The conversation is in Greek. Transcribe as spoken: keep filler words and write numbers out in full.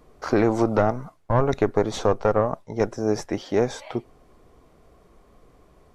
θλίβουνταν όλο και περισσότερο για τις δυστυχίες του